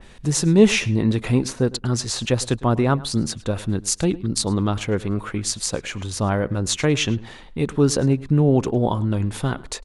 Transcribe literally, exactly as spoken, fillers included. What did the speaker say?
This omission indicates that, as is suggested by the absence of definite statements on the matter of increase of sexual desire at menstruation, it was an ignored or unknown fact.